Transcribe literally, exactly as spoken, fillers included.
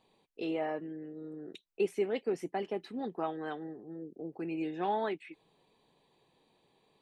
Et hem et c'est vrai que c'est pas le cas de tout le monde, quoi. On a on on on connaît des gens et puis